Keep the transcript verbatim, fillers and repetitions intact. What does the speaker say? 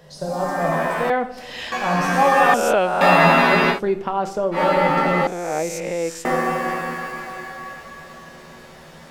So that's my next there. Um, small glass of uh, free pasta, ice cakes.